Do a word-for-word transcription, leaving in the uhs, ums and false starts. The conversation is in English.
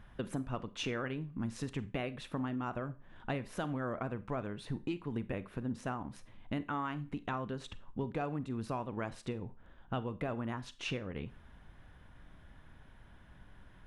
lives on public charity. My sister begs for my mother. I have somewhere or other brothers who equally beg for themselves. And I, the eldest, will go and do as all the rest do. I will go and ask charity.